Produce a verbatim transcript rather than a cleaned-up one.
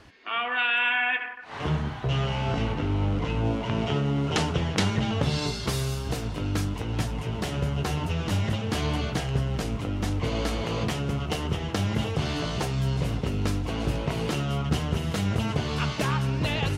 All right.